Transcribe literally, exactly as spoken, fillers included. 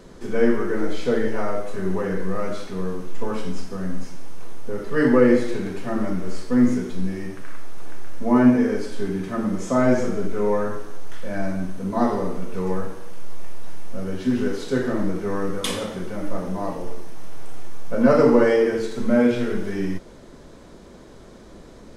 Today we're going to show you how to weight a garage door with torsion springs. There are three ways to determine the springs that you need. One is to determine the size of the door and the model of the door. Uh, there's usually a sticker on the door that will have to identify the model. Another way is to measure the